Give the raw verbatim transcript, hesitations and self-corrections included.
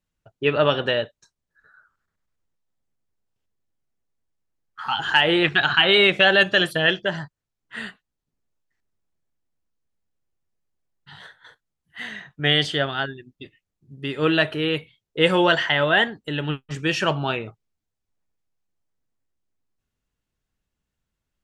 يبقى بغداد. ح- حقيقي حقيقي فعلا انت اللي سهلتها. ماشي يا معلم. بيقول لك ايه، ايه هو الحيوان اللي مش بيشرب ميه؟